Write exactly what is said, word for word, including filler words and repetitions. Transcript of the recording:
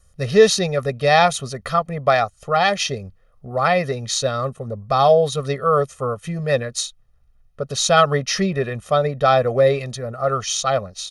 The hissing of the gas was accompanied by a thrashing, writhing sound from the bowels of the earth for a few minutes, but the sound retreated and finally died away into an utter silence.